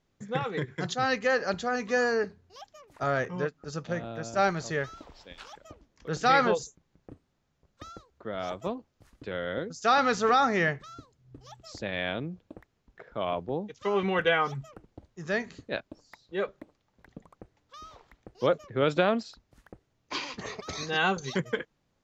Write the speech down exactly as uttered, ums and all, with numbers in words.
It's not me. I'm trying to get. I'm trying to get it. All right. There's, there's a pig. Uh, there's diamonds here. There's diamonds. Gravel, dirt. There's diamonds around here. Sand, cobble. It's probably more down. You think? Yes. Yep. What? Who has downs? Navi.